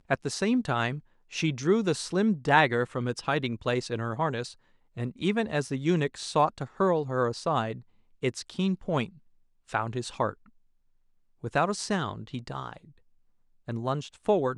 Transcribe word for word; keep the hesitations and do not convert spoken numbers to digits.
At the same time, she drew the slim dagger from its hiding place in her harness, and even as the eunuch sought to hurl her aside, its keen point found his heart. Without a sound he died, and lunged forward